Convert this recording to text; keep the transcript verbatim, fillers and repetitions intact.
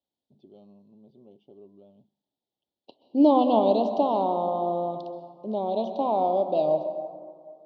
Tipo, non, non mi sembra che c'hai problemi. No, no, in realtà, no, in realtà, vabbè, ho